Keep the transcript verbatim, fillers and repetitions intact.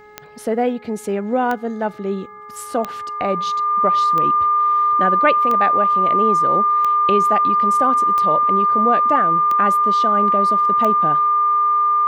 So there you can see a rather lovely soft-edged brush sweep. Now the great thing about working at an easel is that you can start at the top and you can work down as the shine goes off the paper.